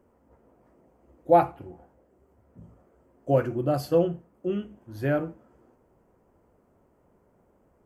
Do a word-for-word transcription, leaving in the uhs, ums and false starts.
quatro. Código da ação um zero